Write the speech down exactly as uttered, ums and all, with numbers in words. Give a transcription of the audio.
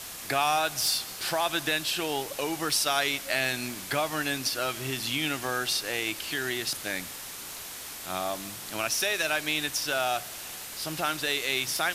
God's providential oversight and governance of his universe a curious thing. Um, and when I say that, I mean it's uh, sometimes a, a